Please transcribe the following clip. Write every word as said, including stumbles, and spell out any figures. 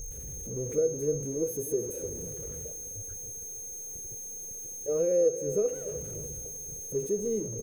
Donc là, deuxième plus gros, c'est sept. Arrête, c'est ça? Mais je t'ai dit.